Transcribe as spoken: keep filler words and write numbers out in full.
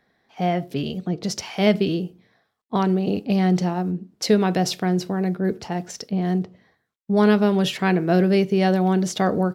heavy, like just heavy on me. And um, two of my best friends were in a group text, and one of them was trying to motivate the other one to start working